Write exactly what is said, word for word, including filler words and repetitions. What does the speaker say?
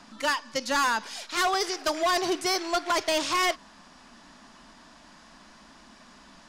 got the job? How is it the one who didn't look like they had